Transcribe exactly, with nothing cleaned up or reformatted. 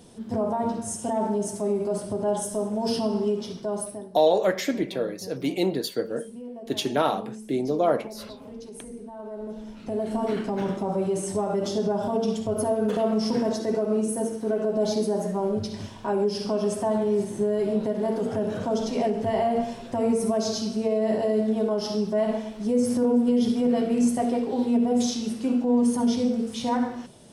prowadzić sprawnie swoje gospodarstwo, muszą mieć dostęp. All are tributaries of the Indus River, the Chenab being the largest. Telefonii komórkowej jest słabe, trzeba chodzić po całym domu, szukać tego miejsca, z którego da się zadzwonić, a już korzystanie z internetu w prędkości L T E to jest właściwie niemożliwe. Jest również wiele miejsc, tak jak u mnie we wsi, w kilku sąsiednich wsiach,